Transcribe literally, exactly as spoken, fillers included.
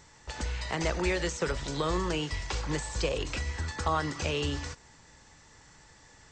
and that we are this sort of lonely mistake on a